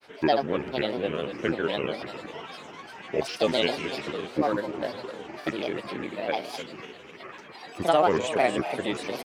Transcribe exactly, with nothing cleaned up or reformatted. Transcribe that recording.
It's always trying to produce